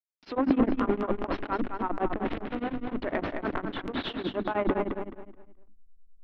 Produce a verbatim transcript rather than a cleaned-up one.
So liegen Amino- und Postranverarbeitungssystemen unter öffentlichem Anschluss schwere Beide.